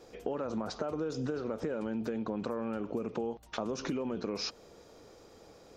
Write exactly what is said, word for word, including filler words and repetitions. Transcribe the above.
Horas más tarde, desgraciadamente, encontraron el cuerpo a dos kilómetros